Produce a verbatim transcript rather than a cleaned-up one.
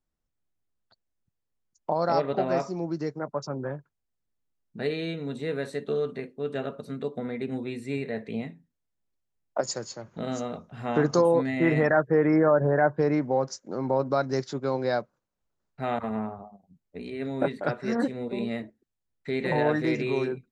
और और आपको बताओ कैसी आप। मूवी देखना पसंद है? भाई मुझे वैसे तो देखो ज़्यादा पसंद तो कॉमेडी मूवीज ही रहती हैं। अच्छा अच्छा। अ, फिर हाँ तो फिर उसमें। हेरा फेरी और हेरा फेरी बहुत बहुत बार देख चुके होंगे आप। हाँ हाँ हाँ, हाँ, ये मूवीज काफ़ी अच्छी मूवी हैं। फिर Hera old is Pheri. Gold.